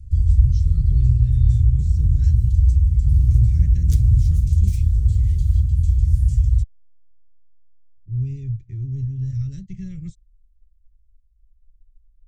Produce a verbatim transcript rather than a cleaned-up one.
مشروع بالرز المقلي او حاجه تانية، مشروع بالسوشي. وعلى قد كده الرز